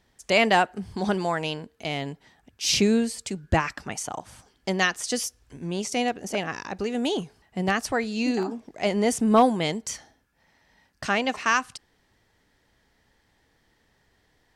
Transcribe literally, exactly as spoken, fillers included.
stand up one morning and choose to back myself. And that's just me standing up and saying, I, I believe in me. And that's where you, yeah. in this moment, kind of have to